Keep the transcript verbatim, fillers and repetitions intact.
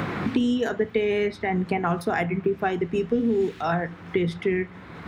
of the test and can also identify the people who are tested